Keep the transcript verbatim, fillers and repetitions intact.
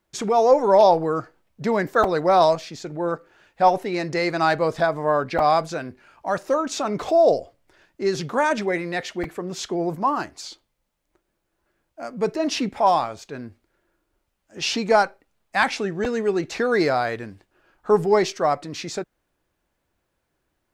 So, well, overall, we're doing fairly well. She said, we're healthy, and Dave and I both have our jobs. And our third son, Cole, is graduating next week from the School of Mines. Uh, but then she paused, and she got actually really, really teary-eyed, and her voice dropped, and she said,